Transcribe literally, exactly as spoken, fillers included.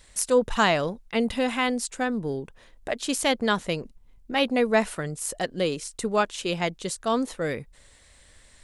still pale, and her hands trembled, but she said nothing, made no reference, at least, to what she had just gone through.